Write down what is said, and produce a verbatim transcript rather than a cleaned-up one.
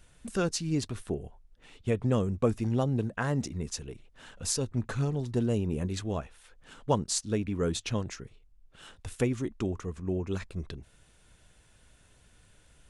Thirty years before, he had known, both in London and in Italy, a certain Colonel Delaney and his wife, once Lady Rose Chantry, the favourite daughter of Lord Lackington.